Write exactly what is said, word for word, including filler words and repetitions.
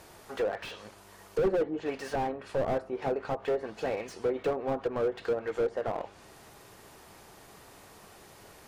interaction. Those are usually designed for us, the helicopters and planes, where you don't want the motor to go in reverse at all.